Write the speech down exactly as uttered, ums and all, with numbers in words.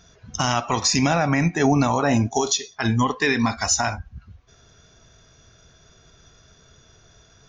a aproximadamente una hora en coche al norte de Makassar.